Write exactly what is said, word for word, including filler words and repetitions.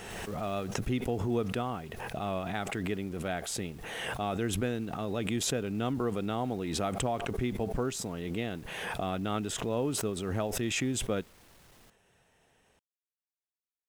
Uh, the people who have died uh, after getting the vaccine. Uh, there's been, uh, like you said, a number of anomalies. I've talked to people personally, again, uh, non-disclosed, those are health issues, but